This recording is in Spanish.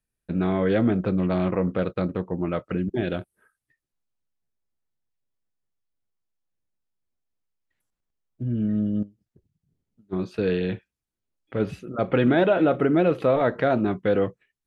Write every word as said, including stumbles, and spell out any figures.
No, obviamente no la van a romper tanto como la primera. Mm, no sé. Pues la primera, la primera estaba bacana, pero